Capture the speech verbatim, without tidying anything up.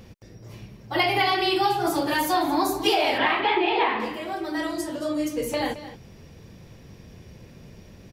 Hola, ¿qué tal amigos? Nosotras somos Tierra Canela y queremos mandar un saludo muy especial a